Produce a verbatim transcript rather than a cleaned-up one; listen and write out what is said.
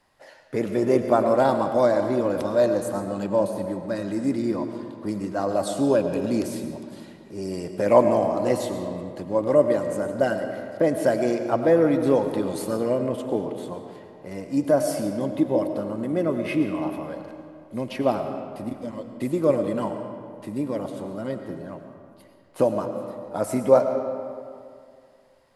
per vedere il panorama. Poi a Rio le favelle stanno nei posti più belli di Rio, quindi da lassù è bellissimo, e però no, adesso non ti puoi proprio azzardare. Pensa che a Belo Horizonte, io sono stato l'anno scorso, eh, i tassi non ti portano nemmeno vicino alla favela, non ci vanno, ti dicono, ti dicono di no, ti dicono assolutamente di no. Insomma, la situazione...